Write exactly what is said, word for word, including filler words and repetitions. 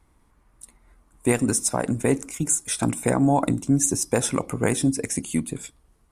Während des Zweiten Weltkriegs stand Fermor im Dienst des Special Operations Executive.